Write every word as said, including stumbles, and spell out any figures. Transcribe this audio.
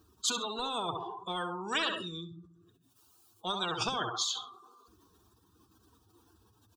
So the law are written on their hearts.